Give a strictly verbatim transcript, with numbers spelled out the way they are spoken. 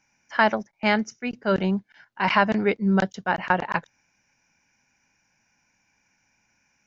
Titled Hands-Free Coding, I haven't written much about how to actually